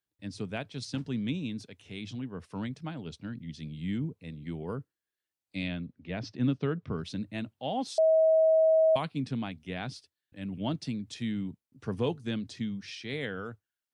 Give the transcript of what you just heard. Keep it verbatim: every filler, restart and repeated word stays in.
And so that just simply means occasionally referring to my listener using you and your and guest in the third person, and also talking to my guest and wanting to provoke them to share